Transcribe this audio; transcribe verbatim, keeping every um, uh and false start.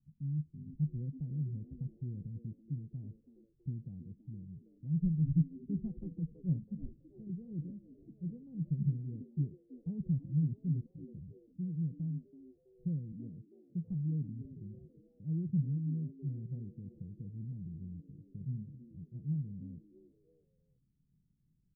因此它不会带任何 toxic 的东西进到车载的系统，完全不会，因为它太瘦。对，所以我觉得，我觉得曼城可能有有 Ultra 没有这么喜欢，就是没有到会有就捍卫离谱，啊，有可能是因为因为他有个球队就是曼联这样子，所以嗯，曼联的